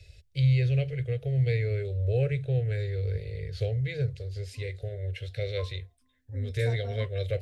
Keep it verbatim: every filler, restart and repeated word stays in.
Y es una película como medio de humor y como medio de zombies, entonces sí hay como muchos casos así. ¿No tienes, digamos, alguna otra